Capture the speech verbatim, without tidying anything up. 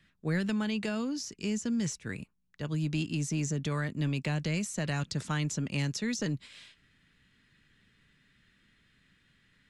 Where the money goes is a mystery. W B E Z's Adora Numigade set out to find some answers, and